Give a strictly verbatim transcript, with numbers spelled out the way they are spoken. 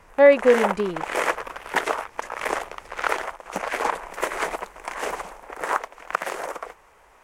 Very good indeed.